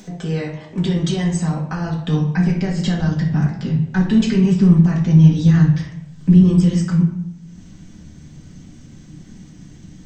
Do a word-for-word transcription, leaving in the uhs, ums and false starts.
che de un gen sau altul afectează cealaltă parte. Atunci când este un parteneriat, bineînțeles că